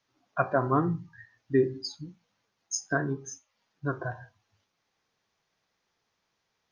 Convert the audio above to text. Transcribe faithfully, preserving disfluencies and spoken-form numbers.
atamán de su stanitz natal.